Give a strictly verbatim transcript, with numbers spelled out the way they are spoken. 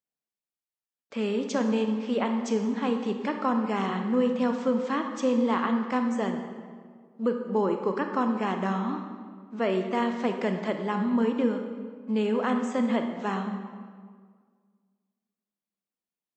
Thế cho nên khi ăn trứng hay thịt các con gà nuôi theo phương pháp trên là ăn căm giận, bực bội của các con gà đó. Vậy ta phải cẩn thận lắm mới được, nếu ăn sân hận vào.